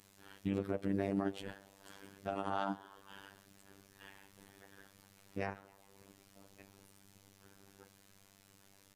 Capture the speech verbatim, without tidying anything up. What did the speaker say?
You looking up your name, aren't you? Uh-huh. Yeah.